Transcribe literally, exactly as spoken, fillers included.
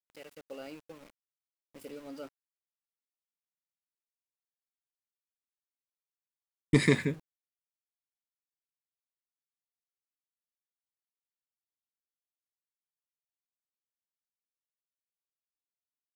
Muchas gracias por la info, me sirvió un montón.